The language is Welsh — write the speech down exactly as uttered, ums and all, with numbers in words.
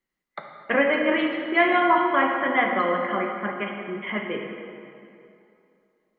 Roedd enghreifftiau o aelodau seneddol yn cael eu targedu hefyd.